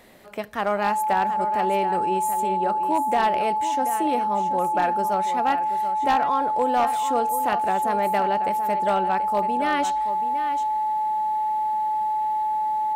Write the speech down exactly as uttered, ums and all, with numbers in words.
که قرار است در هتل لوئیس یاکوب در البشوسی هامبورگ برگزار شود، در آن اولاف شولز صدراعظم دولت فدرال و کابینه‌اش